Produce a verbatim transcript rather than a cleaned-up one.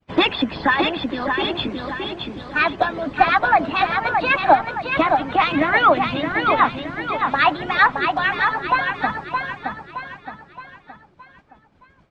Six exciting, Six exciting features. Have fun with travel and Test the Jekyll. Captain Kangaroo and Jingle Duck. Mighty Mouse, Mighty Mouse,